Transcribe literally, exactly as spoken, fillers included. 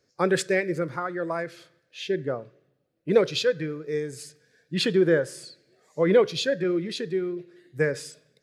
understandings of how your life should go. You know what you should do is, you should do this. Or you know what you should do? You should do this.